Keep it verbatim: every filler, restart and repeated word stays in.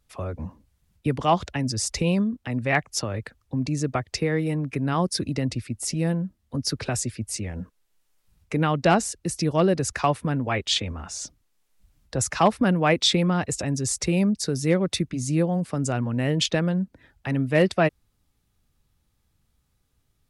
folgen. Ihr braucht ein System, ein Werkzeug, um diese Bakterien genau zu identifizieren und zu klassifizieren. Genau das ist die Rolle des Kaufmann-White-Schemas. Das Kaufmann-White-Schema ist ein System zur Serotypisierung von Salmonellenstämmen, einem weltweit